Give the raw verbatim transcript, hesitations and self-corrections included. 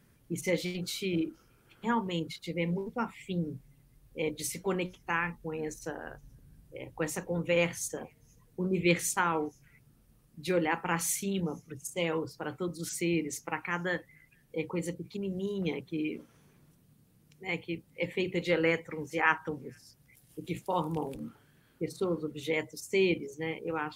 E se a gente realmente tiver muito afim é, de se conectar com essa, é, com essa conversa universal, de olhar para cima, para os céus, para todos os seres, para cada é, coisa pequenininha que, né, que é feita de elétrons e átomos, e que formam pessoas, objetos, seres, né? Eu acho